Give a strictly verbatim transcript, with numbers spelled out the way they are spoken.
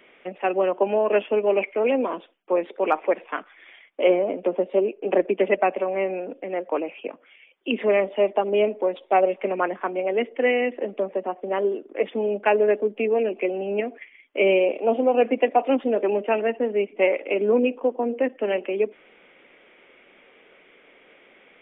Pensar, bueno, ¿cómo resuelvo los problemas? Pues por la fuerza. Eh, entonces él repite ese patrón en, en el colegio. Y suelen ser también pues padres que no manejan bien el estrés, entonces al final es un caldo de cultivo en el que el niño eh, no solo repite el patrón, sino que muchas veces dice el único contexto en el que yo